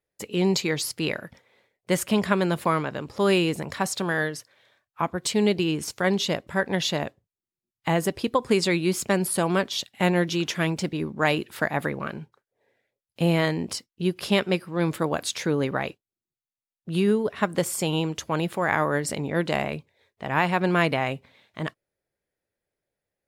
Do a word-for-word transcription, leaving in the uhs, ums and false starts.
into your sphere. This can come in the form of employees and customers, opportunities, friendship, partnership. As a people pleaser, you spend so much energy trying to be right for everyone, and you can't make room for what's truly right. You have the same twenty-four hours in your day that I have in my day, and